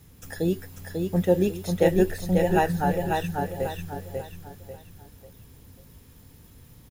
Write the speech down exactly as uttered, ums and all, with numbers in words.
Krieg, Krieg unterliegt und der höchsten Geheimhaltung.